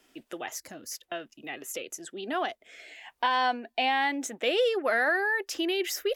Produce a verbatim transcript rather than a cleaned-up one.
the West Coast of the United States as we know it. Um, and they were teenage sweethearts.